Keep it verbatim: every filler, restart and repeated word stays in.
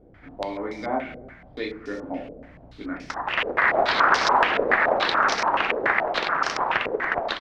Following that, safe trip home. Good night.